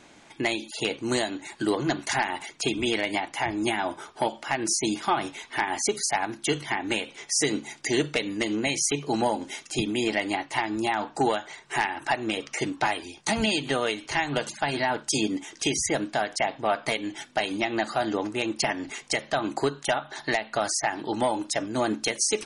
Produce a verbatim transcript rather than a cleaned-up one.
ในเขตเมืองหลวงน้ำท่าที่มีระยะทางยาว หกพันสี่ร้อยห้าสิบสามจุดห้า เมตรซึ่งถือเป็นหนึ่งในสิบอุโมงค์ที่มีระยะทางยาวกว่า ห้าพัน เมตรขึ้นไปทั้งนี้โดยทางรถไฟลาวจีนที่เชื่อมต่อจากบ่อเต็นไปยังนครหลวงเวียงจันทน์จะต้องขุดเจาะและก่อสร้างอุโมงค์จำนวนเจ็ดสิบ